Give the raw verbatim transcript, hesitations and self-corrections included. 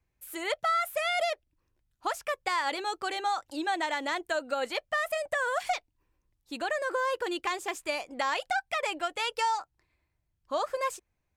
スーパーセール、欲しかったあれもこれも今ならなんと ごじゅっパーセント オフ。日頃のご愛顧に感謝して大特価でご提供。豊富なし